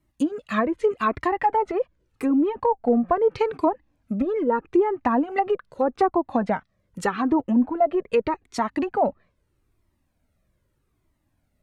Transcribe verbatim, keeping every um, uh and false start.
ᱤᱧ ᱟᱹᱲᱤᱥᱤᱧ ᱟᱴᱠᱟᱨ ᱟᱠᱟᱫᱟ ᱡᱮ ᱠᱟᱹᱢᱤᱭᱟᱹ ᱠᱚ ᱠᱳᱢᱯᱟᱱᱤ ᱴᱷᱮᱱ ᱠᱷᱚᱱ ᱵᱤᱱ ᱞᱟᱹᱠᱛᱤᱭᱟᱱ ᱛᱟᱹᱞᱤᱢ ᱞᱟᱹᱜᱤᱫ ᱠᱷᱚᱨᱪᱟ ᱠᱚ ᱠᱷᱚᱡᱟ, ᱡᱟᱦᱟᱸ ᱫᱚ ᱩᱱᱠᱩ ᱞᱟᱹᱜᱤᱫ ᱮᱴᱟᱜ ᱪᱟᱹᱠᱨᱤ ᱠᱚ